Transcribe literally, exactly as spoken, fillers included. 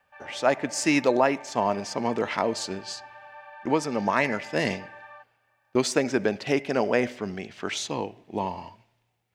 I could see the lights on in some other houses. It wasn't a minor thing. Those things had been taken away from me for so long.